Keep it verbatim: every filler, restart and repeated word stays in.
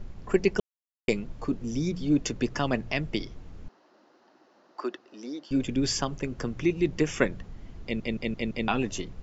Critical thinking could lead you to become an M P, could lead you to do something completely different in, in, in, in biology.